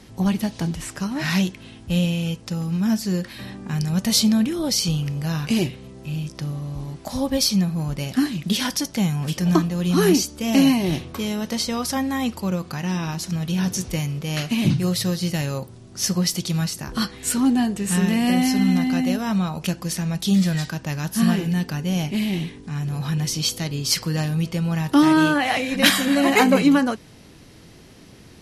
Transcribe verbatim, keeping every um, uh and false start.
終わりだったんですか？はい、えー、とまずあの私の両親が、えええー、と神戸市の方で理髪店を営んでおりまして、はいえー、で私は幼い頃からその理髪店で幼少時代を過ごしてきました。あ、そうなんですね。はい、でその中では、まあ、お客様近所の方が集まる中で、はいえー、あのお話ししたり宿題を見てもらったり。あ、いいですねあの今の